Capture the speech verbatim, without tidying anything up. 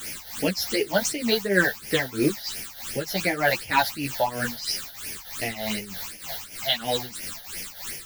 once they once they made their their moves, once they got rid of Cassidy, Barnes, and and all the